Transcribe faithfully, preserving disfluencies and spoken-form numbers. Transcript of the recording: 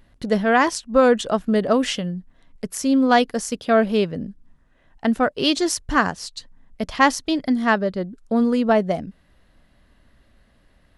To the harassed birds of mid-ocean, it seemed like a secure haven, and for ages past, it has been inhabited only by them.